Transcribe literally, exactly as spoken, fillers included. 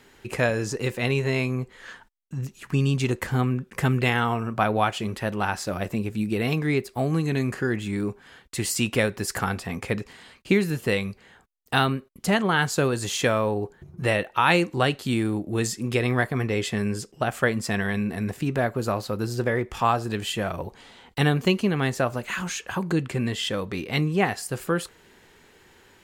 because if anything, we need you to come come down by watching Ted Lasso. I think if you get angry, it's only going to encourage you to seek out this content. Here's the thing. Um, Ted Lasso is a show that I, like you, was getting recommendations left, right, and center, and, and the feedback was also, this is a very positive show. And I'm thinking to myself, like, how how good can this show be? And yes, the first